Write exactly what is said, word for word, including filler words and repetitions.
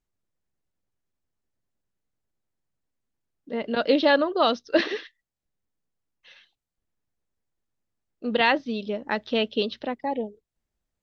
É, não, eu já não gosto. Em Brasília, aqui é quente pra caramba.